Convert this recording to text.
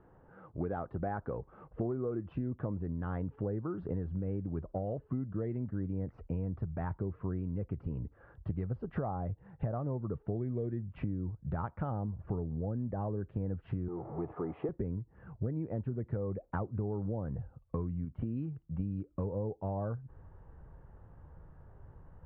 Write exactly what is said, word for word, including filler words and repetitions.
without tobacco. Fully Loaded Chew comes in nine flavors and is made with all food-grade ingredients and tobacco-free nicotine. To give us a try, head on over to fully loaded chew dot com for a one dollar can of chew with free shipping when you enter the code outdoor one, O U T D O O R